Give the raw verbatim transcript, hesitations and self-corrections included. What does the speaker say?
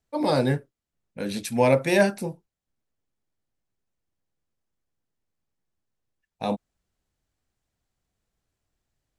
Amar, né? A gente mora perto.